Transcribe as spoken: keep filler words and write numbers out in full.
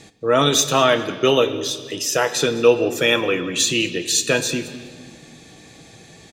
Around this time, the Billings, a Saxon noble family, received extensive